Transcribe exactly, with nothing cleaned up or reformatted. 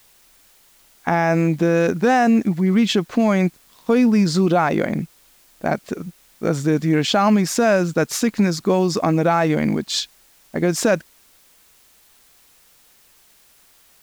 And uh, then we reach a point, Choili zu rayon, that, as the Yerushalmi says, that sickness goes on rayon, which, like I said,